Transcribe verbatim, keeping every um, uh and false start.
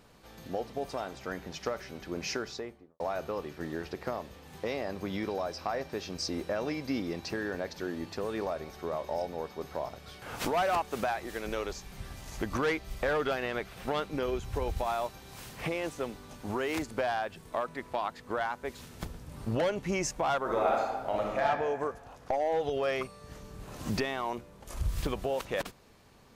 multiple times during construction to ensure safety and reliability for years to come. And we utilize high-efficiency L E D interior and exterior utility lighting throughout all Northwood products. Right off the bat, you're going to notice the great aerodynamic front nose profile, handsome raised badge, Arctic Fox graphics, one-piece fiberglass on the cab over all the way down to the bulkhead.